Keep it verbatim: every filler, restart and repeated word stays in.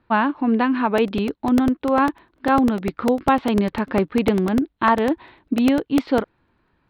हमदां हाबाय दि अनन्तआ गावनो बिखौ बासायनो थाखाय फैदोंमोन आरो बियो इसोर